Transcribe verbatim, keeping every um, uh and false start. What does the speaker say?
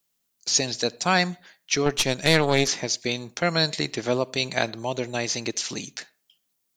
Since that time, Georgian Airways has been permanently developing and modernizing its fleet.